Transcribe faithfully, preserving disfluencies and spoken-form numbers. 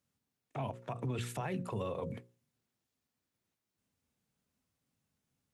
Oh, it was Fight Club.